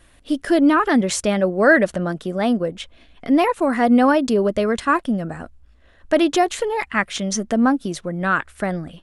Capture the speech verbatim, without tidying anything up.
He could not understand a word of the monkey language, and therefore had no idea what they were talking about. But he judged from their actions that the monkeys were not friendly.